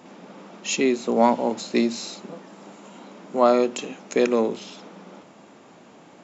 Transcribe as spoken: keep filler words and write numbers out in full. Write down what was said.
She is one of these wild fellows.